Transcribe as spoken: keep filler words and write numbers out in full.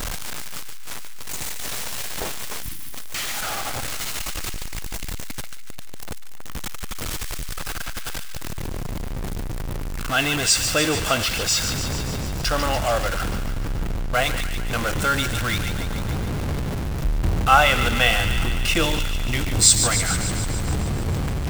My name is Plato Punchkiss, Terminal Arbiter, rank number thirty-three. I am the man who killed Newton Springer.